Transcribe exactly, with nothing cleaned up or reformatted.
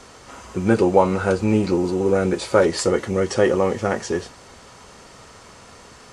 The middle one has needles all around its face so it can rotate along its axis.